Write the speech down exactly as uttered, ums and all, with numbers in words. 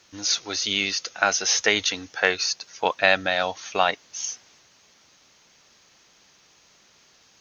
was used as a staging post for airmail flights.